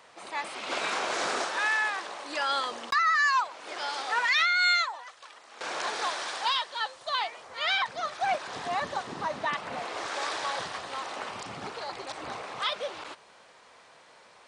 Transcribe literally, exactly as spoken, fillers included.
Sassy. Ah! Yum. Ow! Yum. Come out! I'm going, here comes sight! Here comes sight! Here comes my back leg. Don't like, not. Okay, okay, that's enough. I didn't.